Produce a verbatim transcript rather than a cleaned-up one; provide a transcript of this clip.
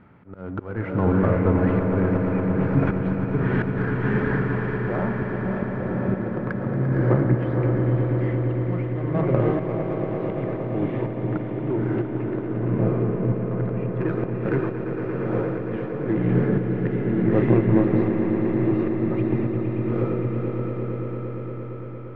Говоришь, но у нас там хитрые. Да? Фактически. Может, нам надо интересно, во-вторых, возможно, можно